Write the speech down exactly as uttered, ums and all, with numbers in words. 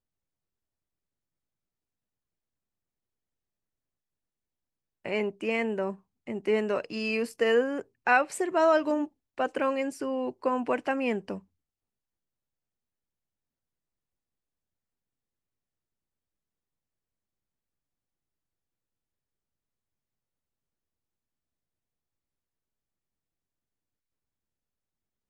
Entiendo, entiendo. ¿Y usted ha observado algún patrón en su comportamiento?